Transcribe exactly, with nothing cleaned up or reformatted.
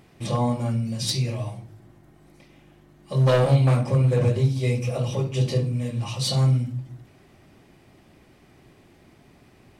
سلطانا نصيرا. اللهم كن لوليك الحجة بن الحسن